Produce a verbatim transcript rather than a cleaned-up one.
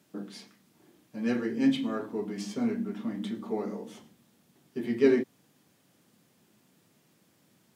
and every inch mark will be centered between two coils. If you get a